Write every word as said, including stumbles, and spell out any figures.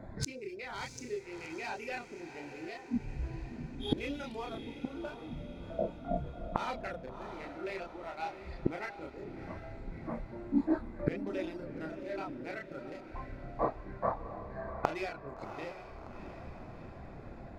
ஆட்சிங்கிறீங்க, ஆட்சியில் இருக்கீங்க, அதிகாரத்தில் இருக்கீங்க, நின்று மோதத்துக்குள்ள ஆக்கிறதுக்கு என் பிள்ளைகளை கூடாடா மிரட்டுறது, பெண் பிள்ளைகளை மிரட்டுறது, அதிகாரத்தை வச்சுட்டு